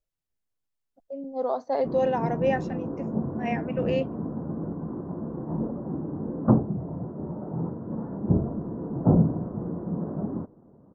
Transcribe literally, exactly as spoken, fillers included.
إن رؤساء الدول العربية عشان يتفقوا هما هيعملوا إيه.